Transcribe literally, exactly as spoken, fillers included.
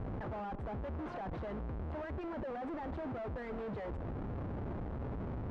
While at Suffolk Construction to working with a residential broker in New Jersey.